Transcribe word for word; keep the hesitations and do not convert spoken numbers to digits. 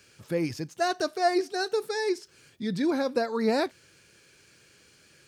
face. It's not the face, not the face. You do have that react.